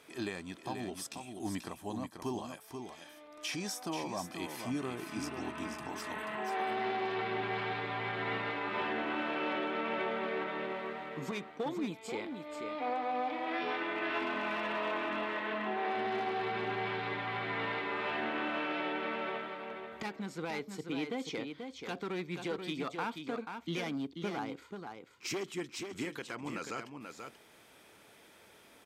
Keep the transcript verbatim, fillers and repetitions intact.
Леонид Павловский. У микрофона Пылаев. Чистого вам эфира из глубин прошлого. Вы помните? Вы помните? Так называется передача, которую ведет ее автор Леонид Пылаев. Четверть века тому назад